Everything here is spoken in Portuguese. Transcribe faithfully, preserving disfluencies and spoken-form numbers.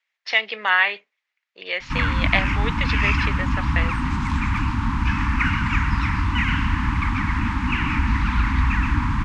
Chiang Mai. E assim, é muito divertida essa festa.